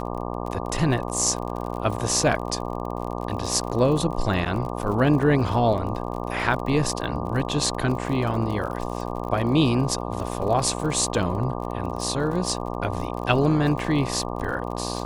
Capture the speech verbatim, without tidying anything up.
the tenets of the sect and disclose a plan for rendering Holland the happiest and richest country on the earth by means of the Philosopher's Stone and the service of the elementary spirits.